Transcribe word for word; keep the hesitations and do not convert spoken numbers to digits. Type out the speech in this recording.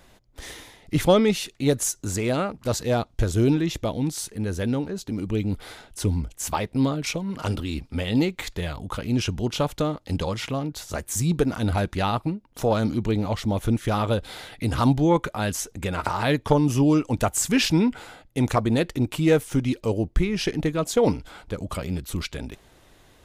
Ich freue mich jetzt sehr, dass er persönlich bei uns in der Sendung ist, im Übrigen zum zweiten Mal schon. Andriy Melnik, der ukrainische Botschafter in Deutschland, seit siebeneinhalb Jahren, vorher im Übrigen auch schon mal fünf Jahre in Hamburg als Generalkonsul und dazwischen im Kabinett in Kiew für die europäische Integration der Ukraine zuständig.